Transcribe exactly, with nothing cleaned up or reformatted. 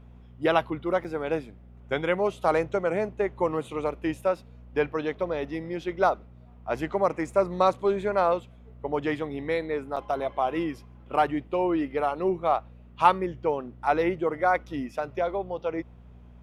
y a la cultura que se merecen. Tendremos talento emergente con nuestros artistas del proyecto Medellín Music Lab, así como artistas más posicionados como Jason Jiménez, Natalia París, Rayo y Toby, Granuja, Hamilton, Aleji Yorgaki, Santiago Motorista.